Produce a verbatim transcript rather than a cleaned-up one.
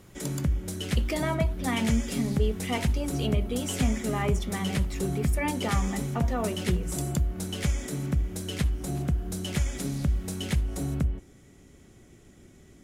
Economic planning can be practiced in a decentralized manner through different government authorities.